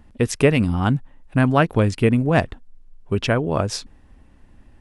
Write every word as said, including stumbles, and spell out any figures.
It's getting on, and I'm likewise getting wet, which I was.